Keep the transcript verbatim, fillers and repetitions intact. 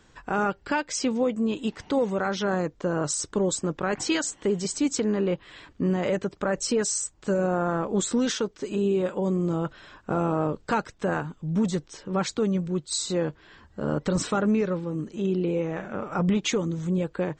Как сегодня и кто выражает спрос на протест, и действительно ли этот протест услышат, и он как-то будет во что-нибудь трансформирован или облечен в некое